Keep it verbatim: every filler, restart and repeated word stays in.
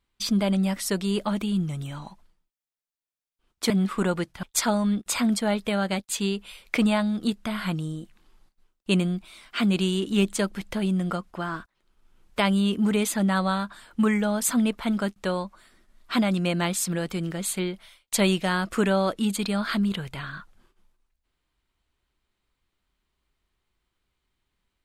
신다는 약속이 어디 있느뇨? 전후로부터 처음 창조할 때와 같이 그냥 있다 하니 이는 하늘이 옛적부터 있는 것과 땅이 물에서 나와 물로 성립한 것도 하나님의 말씀으로 된 것을 저희가 불어 잊으려 함이로다.